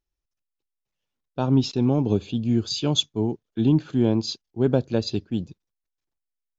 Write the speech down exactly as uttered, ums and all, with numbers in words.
Parmi ses membres figurent Sciences Po, Linkfluence, Web Atlas et Quid.